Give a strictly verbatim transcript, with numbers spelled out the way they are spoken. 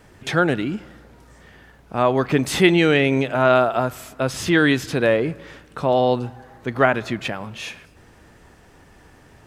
Eternity. Uh, we're continuing uh, a, a series today called the Gratitude Challenge.